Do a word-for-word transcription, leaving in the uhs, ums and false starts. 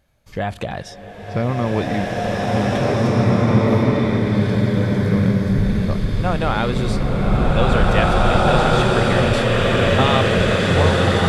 Draft guys. So I don't know what you... No, no, I was just... Those are definitely... Those are superheroes. Um,